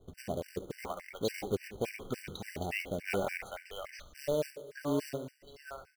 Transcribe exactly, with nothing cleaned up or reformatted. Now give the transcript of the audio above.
det